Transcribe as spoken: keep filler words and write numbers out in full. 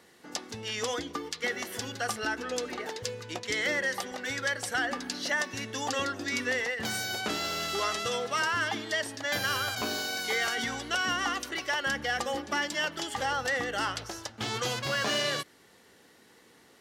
Y hoy que disfrutas la gloria y que eres universal, Shaggy, tú no olvides cuando bailes, nena, que hay una africana que acompaña tus caderas. Tú no puedes